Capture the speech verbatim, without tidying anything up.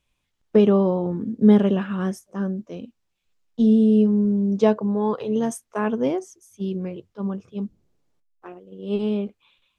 pero me relaja bastante. Y mm, ya como en las tardes, sí me tomo el tiempo para leer